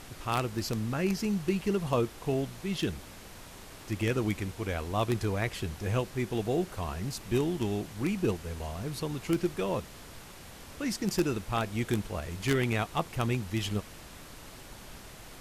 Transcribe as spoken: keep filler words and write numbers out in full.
part of this amazing beacon of hope called Vision. Together we can put our love into action to help people of all kinds build or rebuild their lives on the truth of God. Please consider the part you can play during our upcoming Vision.